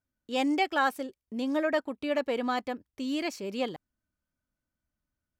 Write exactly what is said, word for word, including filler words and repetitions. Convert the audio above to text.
എൻറെ ക്ലാസ്സിൽ നിങ്ങളുടെ കുട്ടിയുടെ പെരുമാറ്റം തീരെ ശരിയല്ല.